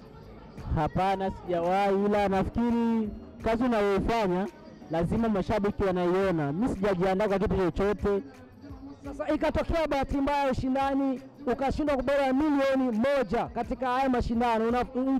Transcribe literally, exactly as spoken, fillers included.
Hapana, sijawahi, ila nafikiri kazi unayofanya lazima mashabiki wanaiona. Mimi sijajiandaa kwa kitu chochote. Sasa ikatokea bahati mbaya ushindani ukashindwa kubeba milioni moja katika haya mashindano,